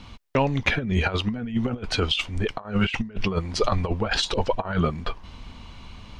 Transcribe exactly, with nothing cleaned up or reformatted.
John Kenny has many relatives from the Irish Midlands and the west of Ireland.